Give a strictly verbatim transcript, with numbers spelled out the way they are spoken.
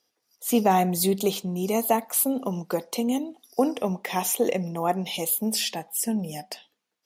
Sie war im südlichen Niedersachsen um Göttingen und um Kassel im Norden Hessens stationiert.